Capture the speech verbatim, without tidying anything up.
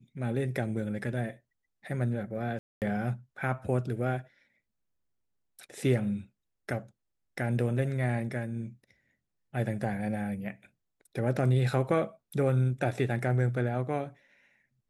มาเล่นกลางเมืองเลยก็ได้ ให้มันแบบว่าเสียภาพพจน์หรือว่าเสี่ยงกับการโดนเล่นงานการอะไรต่างๆนานาอย่างเงี้ยแต่ว่าตอนนี้เขาก็โดนตัดสิทธิ์ทางการเมืองไปแล้วก็